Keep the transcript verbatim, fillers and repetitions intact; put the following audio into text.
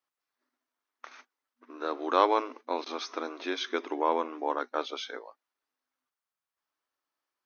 Devoraven els estrangers que trobaven vora casa seva.